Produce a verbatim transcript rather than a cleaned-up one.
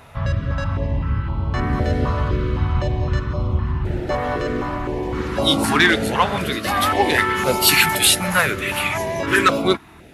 이 거리를 걸어본 적이 진짜 처음이야. 난 지금도 신나요 되게. 맨날 공연